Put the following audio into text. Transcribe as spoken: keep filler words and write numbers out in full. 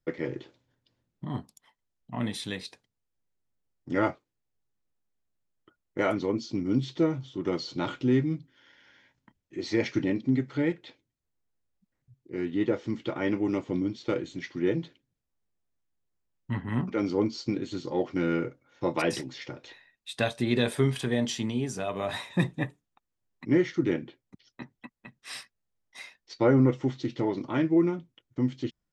verkehrt. Hm, auch nicht schlecht. Ja. Ja, ansonsten Münster, so das Nachtleben, ist sehr studentengeprägt. Äh, jeder fünfte Einwohner von Münster ist ein Student. Mhm. Und ansonsten ist es auch eine Verwaltungsstadt. Ich dachte, jeder Fünfte wäre ein Chinese, aber Nee, Student. zweihundertfünfzigtausend Einwohner, fünfzig